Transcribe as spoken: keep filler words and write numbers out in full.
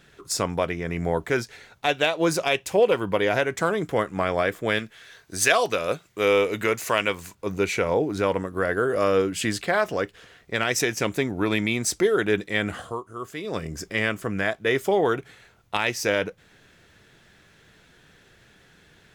somebody anymore, because that was, I told everybody I had a turning point in my life when Zelda, uh, a good friend of, of the show, Zelda McGregor, uh, she's Catholic, and I said something really mean-spirited and hurt her feelings. And from that day forward, I said,